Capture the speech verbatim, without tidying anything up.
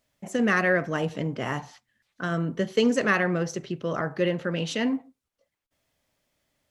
It's a matter of life and death. Um, the things that matter most to people are good information,